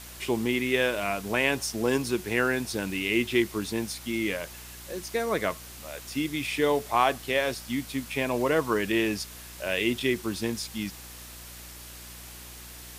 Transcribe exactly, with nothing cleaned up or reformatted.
social media. Uh, Lance Lynn's appearance on the A J Brzezinski. Uh, it's kind of like a, a T V show, podcast, YouTube channel, whatever it is. Uh, A J Brzezinski's